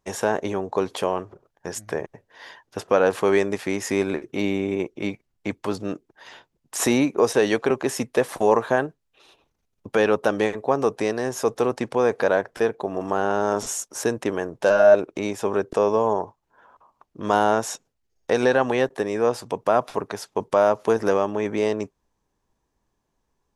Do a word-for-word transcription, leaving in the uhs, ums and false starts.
esa y un colchón. Este, entonces para él fue bien difícil y, y, y pues n- sí, o sea, yo creo que sí te forjan, pero también cuando tienes otro tipo de carácter como más sentimental y sobre todo más, él era muy atenido a su papá porque su papá pues le va muy bien y